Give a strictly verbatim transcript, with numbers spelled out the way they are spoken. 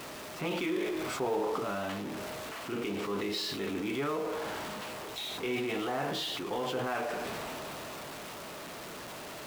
Thank you for uh, looking for this little video. Avian Labs do also have